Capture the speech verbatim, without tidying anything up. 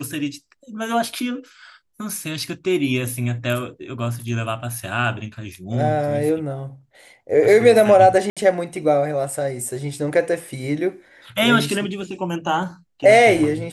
gostaria de ter, mas eu acho que, eu não sei, acho que eu teria, assim, até eu, eu gosto de levar a passear, brincar junto, Ah, eu enfim, não. Eu, eu acho e que eu minha gostaria. namorada, a gente é muito igual em relação a isso. A gente não quer ter filho. E É, a eu acho que eu lembro gente. de você comentar que não É, quer. e a gente